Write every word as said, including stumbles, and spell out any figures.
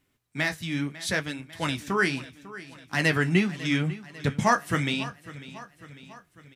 Matthew seven twenty-three, I never knew you. Depart from me,